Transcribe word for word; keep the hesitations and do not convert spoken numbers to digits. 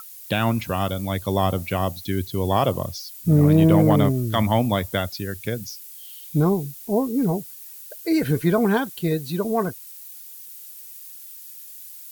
downtrodden like a lot of jobs do to a lot of us. You know, mm. and you don't want to come home like that to your kids. No. Or, you know, if, if you don't have kids, you don't want to